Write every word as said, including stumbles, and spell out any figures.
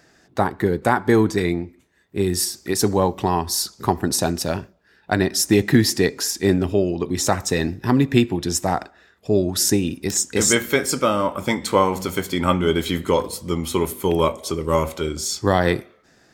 that good. That building is, it's a world-class conference center, and it's the acoustics in the hall that we sat in. How many people does that hall seat? It's, it's it fits about, I think, twelve to fifteen hundred if you've got them sort of full up to the rafters. Right.